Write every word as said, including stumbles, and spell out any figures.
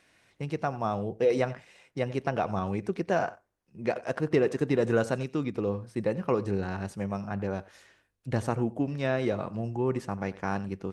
Yang kita mau, eh, yang yang kita nggak mau itu kita nggak ketidak ketidakjelasan itu gitu loh. Setidaknya kalau jelas memang ada dasar hukumnya ya monggo disampaikan gitu.